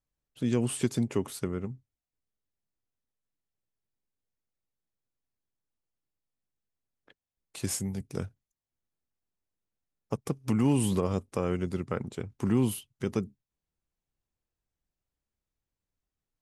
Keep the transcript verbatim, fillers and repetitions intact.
Yavuz Çetin'i çok severim. Kesinlikle. Hatta blues da hatta öyledir bence. Blues ya da